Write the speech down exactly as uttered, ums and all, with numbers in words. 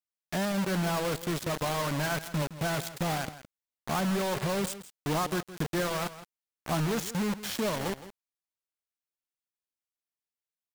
and analysis of our national pastime. I'm your host, Robert Cadera. On this week's show,